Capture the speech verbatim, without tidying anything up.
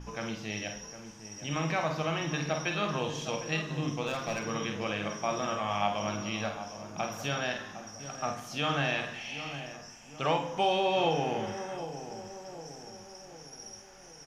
Porca miseria. Gli mancava solamente il tappeto rosso e lui poteva fare quello che voleva. Palla non aveva mangiata. Azione, azione, troppo.